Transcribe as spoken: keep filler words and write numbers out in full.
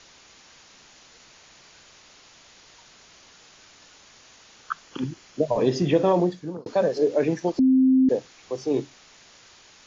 Não, esse dia tava muito frio, meu. Cara, a gente conseguiu, tipo assim,